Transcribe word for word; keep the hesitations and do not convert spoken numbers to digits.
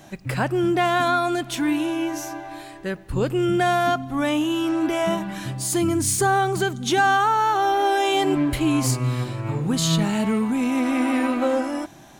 They're cutting down the trees, they're putting up reindeer, singing songs of joy and peace. I wish I had a river